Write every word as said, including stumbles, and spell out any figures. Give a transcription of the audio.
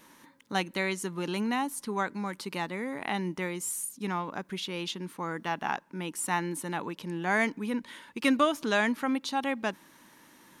like there is a willingness to work more together, and there is, you know, appreciation for that that makes sense and that we can learn. We can we can both learn from each other, but